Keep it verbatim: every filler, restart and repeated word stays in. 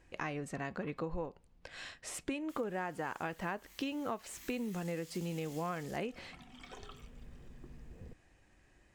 आयोजना गरेको हो। स्पिनको राजा अर्थात् किङ अफ स्पिन भनेर चिनिने वार्नलाई